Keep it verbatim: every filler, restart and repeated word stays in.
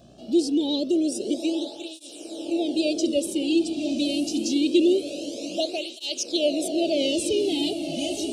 dos módulos e vindo para um ambiente decente, para um ambiente digno, da qualidade que eles merecem, né?